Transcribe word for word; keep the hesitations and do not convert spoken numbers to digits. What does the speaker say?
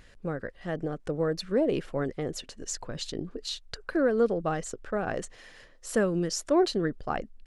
Margaret had not the words ready for an answer to this question, which took her a little by surprise, so Miss Thornton replied,